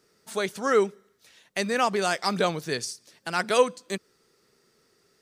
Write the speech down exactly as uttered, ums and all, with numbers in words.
halfway through, and then I'll be like, I'm done with this. And I go and